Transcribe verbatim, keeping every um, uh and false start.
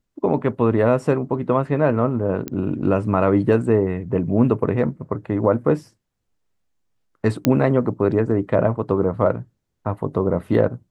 Como que podría ser un poquito más general, ¿no? La- las maravillas de- del mundo, por ejemplo, porque igual pues es un año que podrías dedicar a fotografar, a fotografiar.